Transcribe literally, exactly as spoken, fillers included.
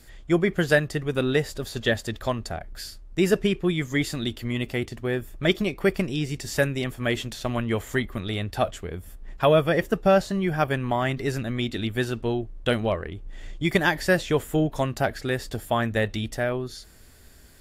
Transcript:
You'll be presented with a list of suggested contacts. These are people you've recently communicated with, making it quick and easy to send the information to someone you're frequently in touch with. However, if the person you have in mind isn't immediately visible, don't worry. You can access your full contacts list to find their details.